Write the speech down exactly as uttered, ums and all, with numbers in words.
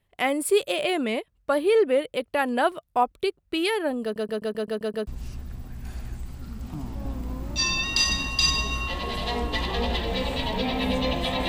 NCAA मे पहिल बेर एकटा नव ऑप्टिक पियर रङ्गक